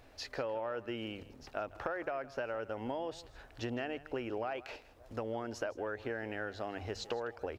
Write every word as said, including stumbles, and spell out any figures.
are the uh, prairie dogs that are the most genetically like the ones that were here in Arizona historically.